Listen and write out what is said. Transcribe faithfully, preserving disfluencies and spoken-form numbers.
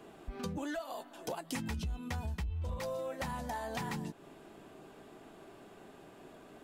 Ulo wakikuchamba, oh la la la.